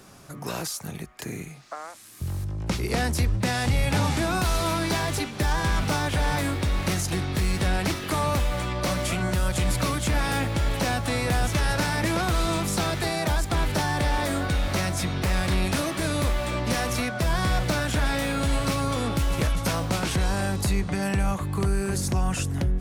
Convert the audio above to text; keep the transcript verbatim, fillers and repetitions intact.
Согласна ли ты? Я тебя не люблю, я тебя обожаю. Если ты далеко, очень-очень скучаю. В пятый раз говорю, в сотый раз повторяю. Я тебя не люблю, я тебя обожаю. Я обожаю тебя легкую и сложную.